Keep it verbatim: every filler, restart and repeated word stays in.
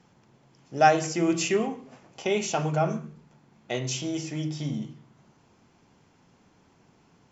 Lai Siu Chiu K Shanmugam and Chew Swee Kee